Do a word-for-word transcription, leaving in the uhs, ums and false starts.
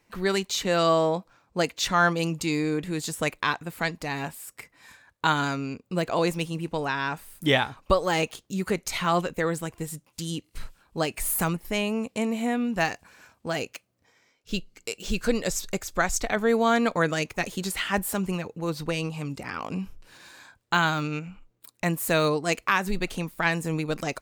really chill, like charming dude who's just like at the front desk, um, like always making people laugh. Yeah. But like you could tell that there was like this deep like something in him that like he he couldn't es- express to everyone, or like that he just had something that was weighing him down. Um, and so like as we became friends and we would like